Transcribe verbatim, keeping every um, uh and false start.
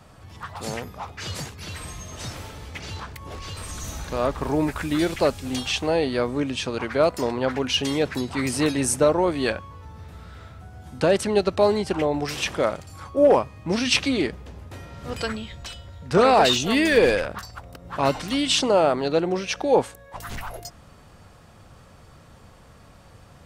Так, так рум клирт, отлично. Я вылечил ребят, но у меня больше нет никаких зелий здоровья. Дайте мне дополнительного мужичка. О, мужички! Вот они. Да, е! Отлично! Мне дали мужичков.